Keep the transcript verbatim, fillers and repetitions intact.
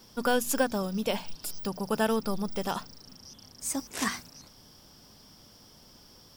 向かう姿を見てきっとここだろうと思ってた。そっか。